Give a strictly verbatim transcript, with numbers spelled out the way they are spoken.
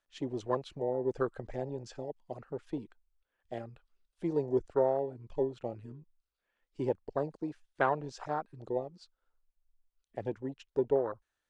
she was once more, with her companion's help, on her feet, and, feeling withdrawal imposed on him, he had blankly found his hat and gloves, and had reached the door.